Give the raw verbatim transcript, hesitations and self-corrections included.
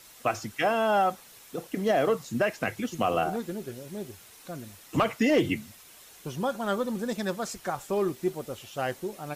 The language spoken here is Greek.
βασικά έχω και μια ερώτηση. Εντάξει, να κλείσουμε, αλλά. Εννοείται, εννοείται. Κάντε. Σμακ τι έγινε? Το Smack, Παναγιώτη μου, δεν έχει ανεβάσει καθόλου τίποτα στο site του.